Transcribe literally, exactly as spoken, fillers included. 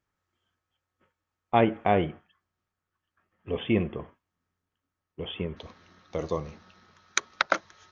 Ay, ay. Lo siento. Lo siento. Perdone.